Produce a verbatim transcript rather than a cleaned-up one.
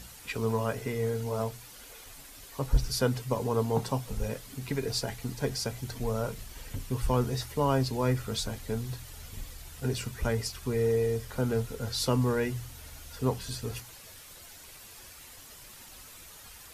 which on the right here as well. If I press the centre button when I'm on top of it, and give it a second, it takes a second to work, you'll find this flies away for a second and it's replaced with kind of a summary synopsis of the